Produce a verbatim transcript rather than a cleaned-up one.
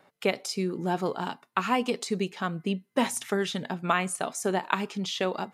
get to level up. I get to become the best version of myself so that I can show up